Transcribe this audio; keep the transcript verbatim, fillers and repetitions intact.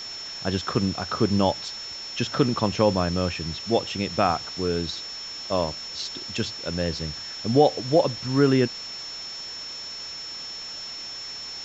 I just couldn't, I could not, just couldn't control my emotions. Watching it back was, oh, just amazing. And what, what a brilliant